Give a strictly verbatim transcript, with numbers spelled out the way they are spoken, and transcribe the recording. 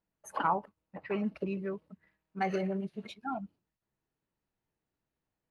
Foi incrível, mas eu ainda não senti não.